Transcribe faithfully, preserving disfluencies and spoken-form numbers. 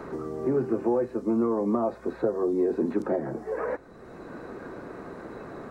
He was the voice of Minoru Mouse for several years in Japan.